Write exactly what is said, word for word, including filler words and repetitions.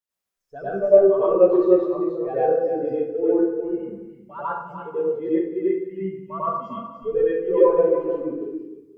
Samsung বাংলাদেশের সবচেয়ে Galaxy Z fold তিন পাঁচ জি এবং জেড ফ্লিপ তিন পাঁচ জি এর প্রি অর্ডার শুরু হয়েছে।